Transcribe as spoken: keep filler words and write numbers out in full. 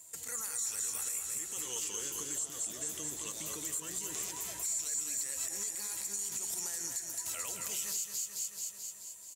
Pronásledovali. Vypadalo to, jako by snad lidé tomu chlapíkovi fandili. Sledujte unikátní dokument Loupeže.